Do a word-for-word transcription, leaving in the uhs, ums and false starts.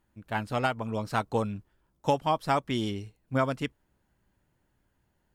การสอนราชบังหลวงสากลครบรอบยี่สิบปีเมื่อวันที่